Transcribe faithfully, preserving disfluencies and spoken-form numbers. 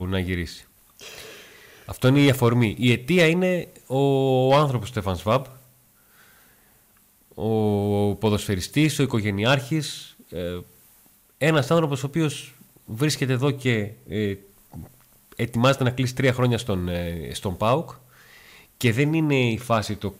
να γυρίσει. Αυτό είναι η αφορμή. Η αιτία είναι ο, ο άνθρωπος Στέφαν Σβάμπ, ο ποδοσφαιριστής, ο οικογενειάρχης, ε, ένας άνθρωπος ο οποίος βρίσκεται εδώ και ε, ετοιμάζεται να κλείσει τρία χρόνια στον, ε, στον ΠΑΟΚ, και δεν είναι η φάση το